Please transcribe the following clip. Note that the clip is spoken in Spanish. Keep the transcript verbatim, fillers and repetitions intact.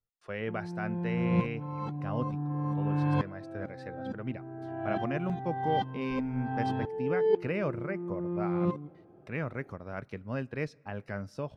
Fue bastante caótico todo el sistema este de reservas. Pero mira, para ponerlo un poco en perspectiva, creo recordar, creo recordar que el Model tres alcanzó